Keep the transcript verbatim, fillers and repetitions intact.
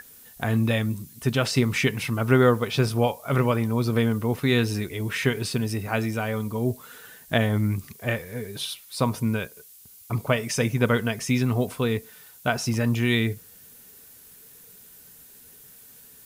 And um, to just see him shooting from everywhere, which is what everybody knows of Eamon Brophy, is he'll shoot as soon as he has his eye on goal. Um, it's something that I'm quite excited about next season. Hopefully that's his injury